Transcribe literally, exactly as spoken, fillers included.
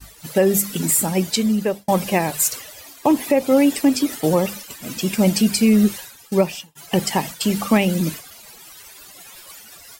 Proposed Inside Geneva podcast. On February twenty-fourth, twenty twenty-two, Russia attacked Ukraine.